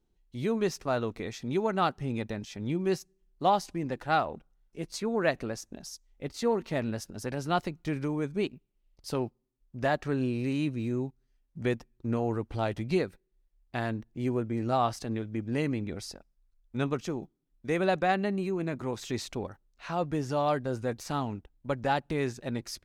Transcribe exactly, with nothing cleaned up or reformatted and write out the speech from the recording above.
You missed my location. You were not paying attention. You missed, lost me in the crowd. It's your recklessness. It's your carelessness. It has nothing to do with me. So that will leave you with no reply to give. And you will be lost and you'll be blaming yourself. Number two, they will abandon you in a grocery store. How bizarre does that sound? But that is an experience.